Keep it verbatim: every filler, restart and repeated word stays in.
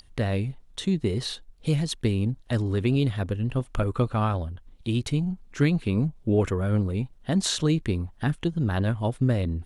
Day to this, he has been a living inhabitant of Pocock Island, eating, drinking water only, and sleeping after the manner of men.